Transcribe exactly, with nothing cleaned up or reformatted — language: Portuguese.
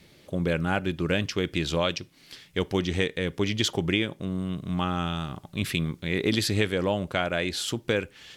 com o Bernardo e durante o episódio eu pude, eu pude descobrir um, uma... Enfim, ele se revelou um cara aí super